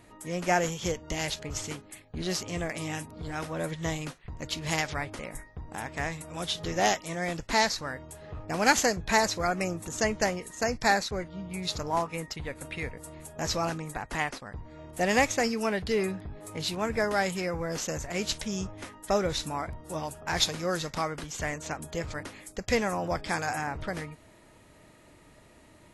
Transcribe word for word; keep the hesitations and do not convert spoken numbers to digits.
You ain't got to hit dash P C. You just enter in, you know, whatever name that you have right there. Okay, and once you do that, enter in the password. Now, when I say password, I mean the same thing, same password you use to log into your computer. That's what I mean by password. Then the next thing you want to do is you want to go right here where it says H P PhotoSmart. Well, actually, yours will probably be saying something different, depending on what kind of uh, printer you